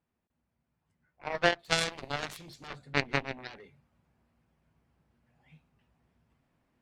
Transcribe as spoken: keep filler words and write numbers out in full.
All that time, the license must have been getting ready.